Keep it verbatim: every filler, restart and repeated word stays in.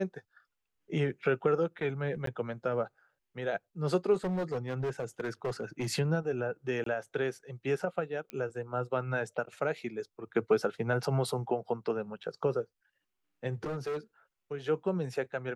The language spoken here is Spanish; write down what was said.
Y recuerdo que él me, me comentaba, mira, nosotros somos la unión de esas tres cosas, y si una de, la, de las tres empieza a fallar, las demás van a estar frágiles, porque pues al final somos un conjunto de muchas cosas. Entonces, pues yo comencé a cambiar